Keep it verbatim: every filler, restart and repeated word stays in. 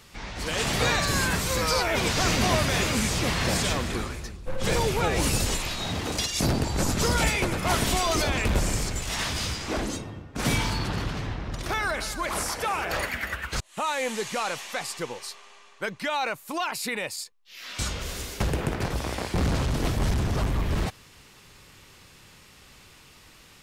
Take this! Great performance! Sound right. No way! String performance! Perish with style! I am the god of festivals, the god of flashiness!